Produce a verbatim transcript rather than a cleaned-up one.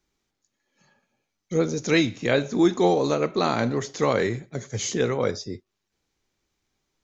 Roedd y dreigiau ddwy gôl ar y blaen wrth droi ac felly yr oedd hi.